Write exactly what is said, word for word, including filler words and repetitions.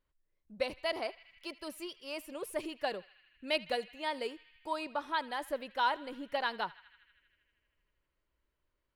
ਬਿਹਤਰ ਹੈ ਕੀ ਤੁਸੀਂ ਇਸ ਨੂੰ ਸਹੀ ਕਰੋ। ਮੈਂ ਗ਼ਲਤੀਆਂ ਲਈ ਕੋਈ ਬਹਾਨਾ ਸਵੀਕਾਰ ਨਹੀਂ ਕਰਾਂਗਾ।